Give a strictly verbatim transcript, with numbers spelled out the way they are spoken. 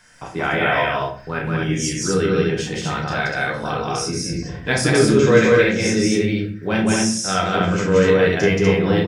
the I L when, when he's really, really finished contact for a lot of the season. Next up is Detroit at Kansas City. Wentz uh, from Detroit at Daniel